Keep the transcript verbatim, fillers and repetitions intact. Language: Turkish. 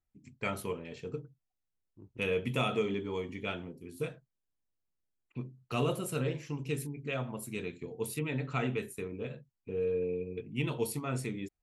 Gittikten sonra yaşadık. Hı hı. Ee, bir daha da öyle bir oyuncu gelmedi bize. Galatasaray'ın şunu kesinlikle yapması gerekiyor. Osimhen'i kaybetse bile e, yine Osimhen seviyesi